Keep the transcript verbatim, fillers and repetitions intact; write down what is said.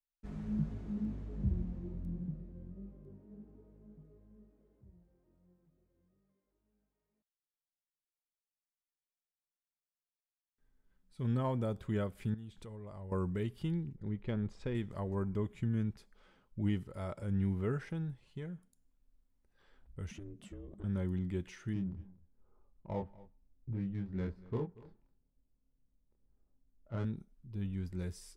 So now that we have finished all our baking, we can save our document with uh, a new version here, version two, and I will get rid of the useless scope and the useless